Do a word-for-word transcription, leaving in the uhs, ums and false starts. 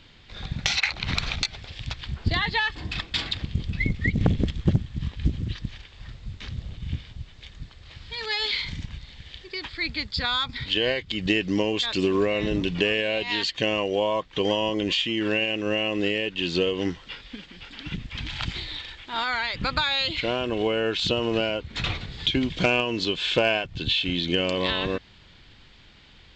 Já, já. Anyway, you did a pretty good job. Jackie did most Got of the running today. I just kind of walked along and she ran around the edges of them. All right, bye-bye. Trying to wear some of that two pounds of fat that she's got yeah. on her.